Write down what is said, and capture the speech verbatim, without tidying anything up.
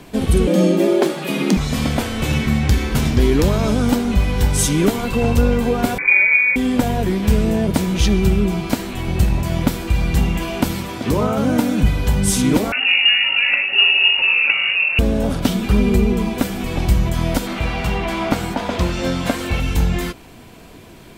Mais loin, si loin qu'on ne voit plus la lumière du jour. Loin, si loin qui court.